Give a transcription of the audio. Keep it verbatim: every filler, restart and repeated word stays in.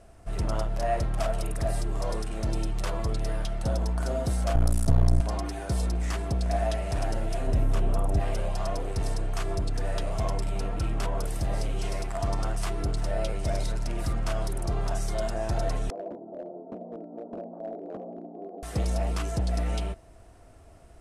In my back pocket, got two hoes, give me double down. Double cup, styrofoam, phone me up some true pay. I know you leave my way, always a cool day. The hoe give me more face, yeah, call my toupee. Fresh a beef from Noble, I slug her. Face like he's a pain.